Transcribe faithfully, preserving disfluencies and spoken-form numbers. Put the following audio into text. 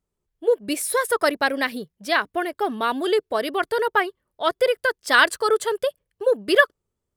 ମୁଁ ବିଶ୍ୱାସ କରିପାରୁ ନାହିଁ ଯେ ଆପଣ ଏକ ମାମୁଲି ପରିବର୍ତ୍ତନ ପାଇଁ ଅତିରିକ୍ତ ଚାର୍ଜ କରୁଛନ୍ତି। ମୁଁ ବିରକ୍ତ